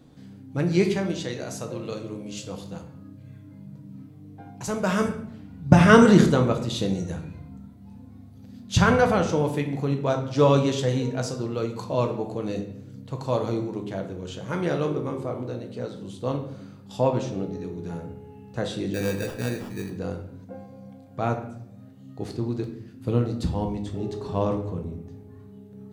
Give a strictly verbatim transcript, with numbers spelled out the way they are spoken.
من یک کمی شهید اسداللهی رو میشناختم، اصلا به هم به هم ریختم وقتی شنیدم. چند نفر شما فکر میکنید باید جای شهید اسداللهی کار بکنه تا کارهای او رو کرده باشه؟ همین الان به من فرمودن یکی از دوستان خوابشون رو دیده بودن، تشییع جنازه ندیده بودن، بعد گفته بوده فلانی تا میتونید کار کنید.